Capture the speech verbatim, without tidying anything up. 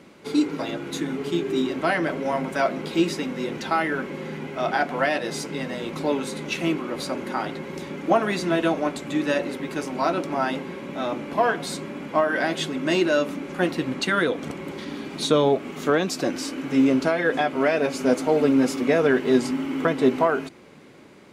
heat lamp to keep the environment warm without encasing the entire uh, apparatus in a closed chamber of some kind. One reason I don't want to do that is because a lot of my um, parts are actually made of printed material. So, for instance, the entire apparatus that's holding this together is printed parts.